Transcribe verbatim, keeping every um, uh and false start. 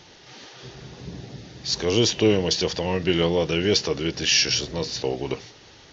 скажи стоимость автомобиля лада веста две тысячи шестнадцатого года